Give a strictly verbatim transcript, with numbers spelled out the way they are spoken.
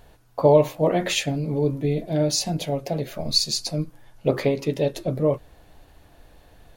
Call for action would be a central telephone system located at a broadcast.